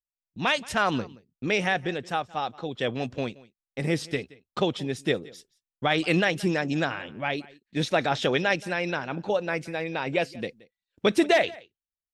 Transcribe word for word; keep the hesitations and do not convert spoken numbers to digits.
Mike Tomlin may have been a top five coach at one point in his stint coaching the Steelers, right? In nineteen ninety-nine, right? Just like I show in nineteen ninety-nine. I'm going to call it nineteen ninety-nine yesterday. But today,